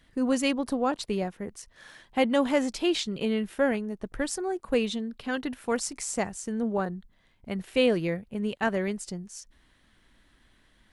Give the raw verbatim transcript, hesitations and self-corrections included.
who was able to watch the efforts, had no hesitation in inferring that the personal equation counted for success in the one and failure in the other instance.